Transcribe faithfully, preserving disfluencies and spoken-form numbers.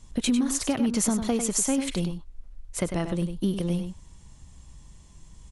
But you must get me to some place of safety, said Beverly eagerly.